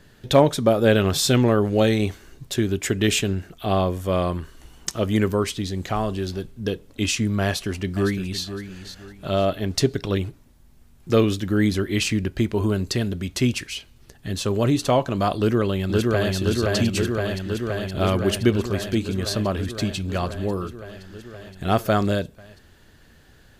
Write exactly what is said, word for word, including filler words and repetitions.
It talks about that in a similar way to the tradition of um, of universities and colleges that, that issue master's degrees. Master's degrees. Uh, and typically those degrees are issued to people who intend to be teachers. And so what he's talking about literally in this literally passage is a teacher, uh, which biblically speaking is somebody who's teaching God's Word. And I found that